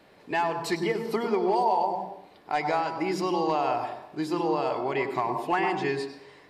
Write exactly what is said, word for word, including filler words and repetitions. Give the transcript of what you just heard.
Now, to get through the wall, I got these little, uh, these little, uh, what do you call them, flanges